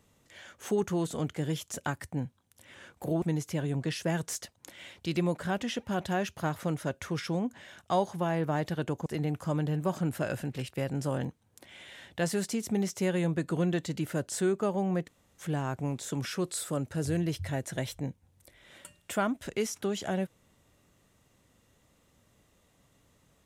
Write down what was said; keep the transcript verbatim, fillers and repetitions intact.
Fotos und Gerichtsakten. Großministerium geschwärzt. Die Demokratische Partei sprach von Vertuschung, auch weil weitere Dokumente in den kommenden Wochen veröffentlicht werden sollen. Das Justizministerium begründete die Verzögerung mit Auflagen zum Schutz von Persönlichkeitsrechten. Trump ist durch eine